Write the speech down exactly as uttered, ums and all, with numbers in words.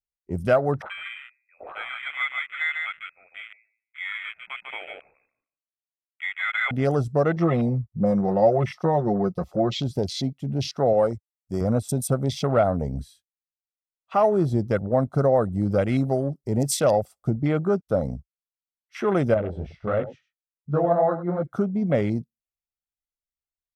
If that were ideal is but a dream, man will always struggle with the forces that seek to destroy the innocence of his surroundings. How is it that one could argue that evil in itself could be a good thing? Surely that is a stretch, though an argument could be made